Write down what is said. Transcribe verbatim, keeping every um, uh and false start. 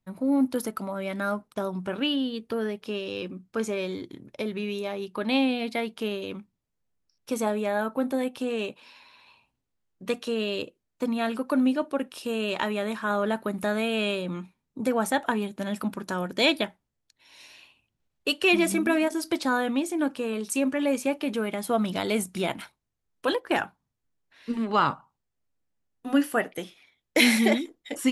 juntos, de cómo habían adoptado un perrito, de que pues él, él vivía ahí con ella y que, que se había dado cuenta de que, de que tenía algo conmigo porque había dejado la cuenta de, de WhatsApp abierta en el computador de ella. Y que ella siempre había Mm. sospechado de mí, sino que él siempre le decía que yo era su amiga lesbiana. Ponle cuidado. Wow. Muy fuerte. Ujú. Sí,